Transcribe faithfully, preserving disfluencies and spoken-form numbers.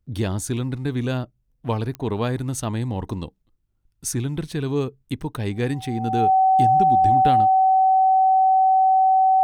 Gas സിലിണ്ടറിന്റെ വില വളരെ കുറവായിരുന്ന സമയം ഓർക്കുന്നു. സിലിണ്ടർ ചെലവ് ഇപ്പോ കൈകാര്യം ചെയ്യുന്നത് എന്ത് ബുദ്ധിമുട്ടാണ്.